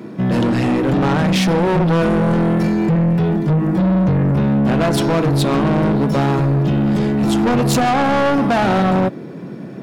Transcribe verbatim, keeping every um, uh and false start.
little head on my shoulder. Now that's what it's all about. It's what it's all about.